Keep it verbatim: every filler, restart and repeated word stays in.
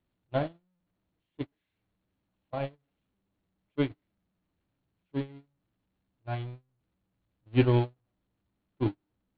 nine, six, five, three, three, nine, zero, two.